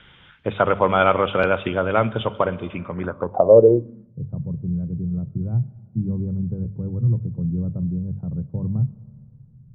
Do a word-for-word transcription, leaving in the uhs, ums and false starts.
esa reforma de la Rosaleda siga adelante, esos cuarenta y cinco mil espectadores, esa oportunidad que tiene la ciudad y obviamente después, bueno, lo que conlleva también esa reforma